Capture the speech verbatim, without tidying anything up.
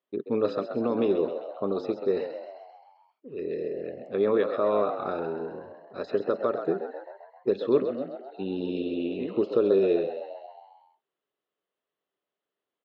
unos, un amigo, conocí que eh, habían viajado al, a cierta parte del sur y justo le,